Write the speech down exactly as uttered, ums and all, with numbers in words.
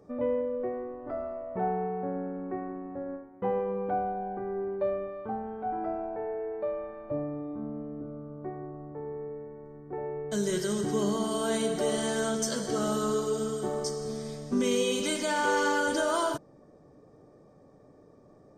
A little boy built a boat, made it out of